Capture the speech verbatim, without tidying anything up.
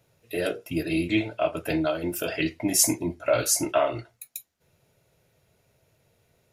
er die Regeln aber den neuen Verhältnissen in Preußen an.